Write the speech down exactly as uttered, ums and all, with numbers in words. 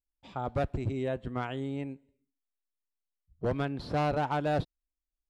صحابته أجمعين ومن سار على